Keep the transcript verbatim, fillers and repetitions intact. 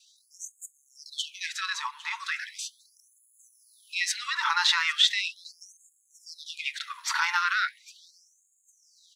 実はですよ、ということになります。その上で話し合いをして、テクニックとかを使いながら、